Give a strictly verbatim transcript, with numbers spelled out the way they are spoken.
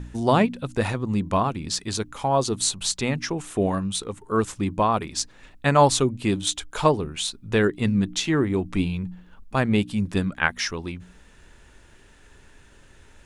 Light of the heavenly bodies is a cause of substantial forms of earthly bodies, and also gives to colors their immaterial being by making them actually